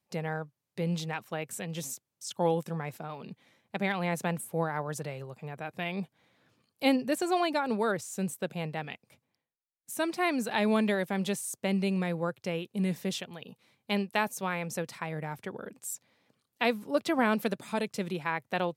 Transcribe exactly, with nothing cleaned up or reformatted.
dinner, binge Netflix, and just scroll through my phone. Apparently, I spend four hours a day looking at that thing. And this has only gotten worse since the pandemic. Sometimes I wonder if I'm just spending my workday inefficiently, and that's why I'm so tired afterwards. I've looked around for the productivity hack that'll